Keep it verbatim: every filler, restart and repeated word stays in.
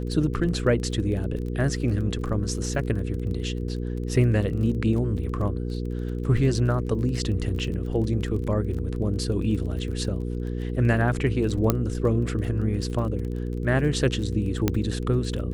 So the prince writes to the abbot, asking him to promise the second of your conditions, saying that it need be only a promise, for he has not the least intention of holding to a bargain with one so evil as yourself, and that after he has won the throne from Henry his father, matters such as these will be disposed of,